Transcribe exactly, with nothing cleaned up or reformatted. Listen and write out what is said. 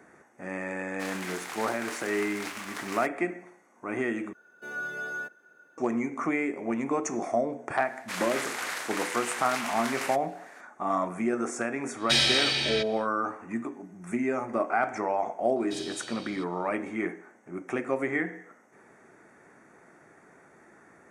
And let's go ahead and say you can like it. Right here, you can. When you create, when you go to Home Pack Buzz for the first time on your phone, uh, via the settings right there, or you go via the app drawer, always it's gonna be right here. If we click over here,